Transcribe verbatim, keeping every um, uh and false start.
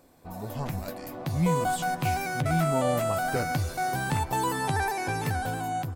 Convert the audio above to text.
محمدی میوزیک نیما مقدم.